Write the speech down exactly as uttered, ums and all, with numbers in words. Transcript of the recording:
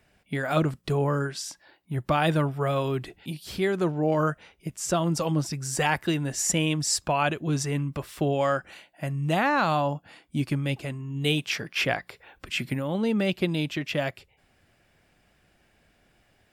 You're out of doors. You're by the road. You hear the roar. It sounds almost exactly in the same spot it was in before. And now you can make a nature check, but you can only make a nature check